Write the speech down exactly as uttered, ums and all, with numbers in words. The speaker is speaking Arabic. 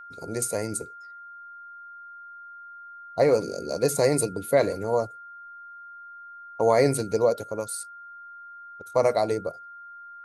لسه هينزل. ايوه، ل- ل- لسه هينزل بالفعل يعني. هو هو هينزل دلوقتي خلاص. اتفرج عليه بقى.